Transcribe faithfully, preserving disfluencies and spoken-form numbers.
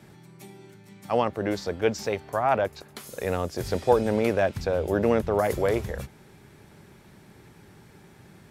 I want to produce a good, safe product. You know, it's, it's important to me that uh, we're doing it the right way here.